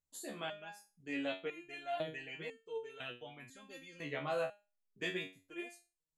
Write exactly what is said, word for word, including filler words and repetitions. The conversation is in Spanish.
semanas de la, de la, del evento de la convención de Disney llamada D veintitrés,